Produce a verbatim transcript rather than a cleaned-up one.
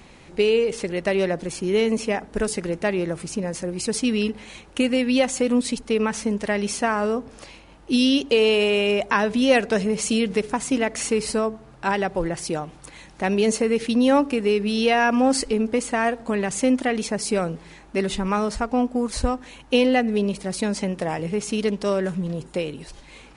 P, secretario de la Presidencia, prosecretario de la Oficina del Servicio Civil, que debía ser un sistema centralizado y eh, abierto, es decir, de fácil acceso a la población. También se definió que debíamos empezar con la centralización de los llamados a concurso en la administración central, es decir, en todos los ministerios.